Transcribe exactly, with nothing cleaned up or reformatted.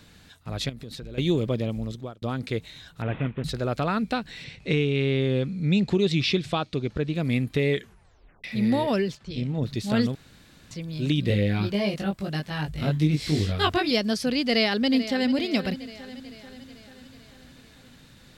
alla Champions della Juve, poi daremo uno sguardo anche alla Champions dell'Atalanta, e mi incuriosisce il fatto che praticamente in molti, eh, in molti stanno molti. L'idea. Le idee troppo datate. Addirittura. No, poi mi viene a sorridere, almeno in chiave Mourinho, perché